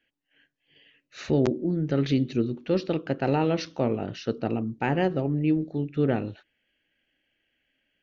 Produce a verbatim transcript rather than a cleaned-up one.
Fou un dels introductors del català a l'escola, sota l'empara d'Òmnium Cultural.